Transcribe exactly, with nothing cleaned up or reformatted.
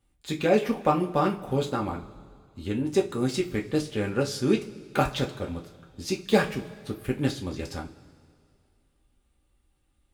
ژٕ کیٛاز چھکھ پنن پان کھوژناوان ییٚلہ نہٕ ژےٚ کٲنسہ فٹنس ٹرینرس سۭتۍ کتھ چھتھ کٔرمٕژ ز کیٛاہ چھکھ ژٕ فٹنس منٛز یژھان؟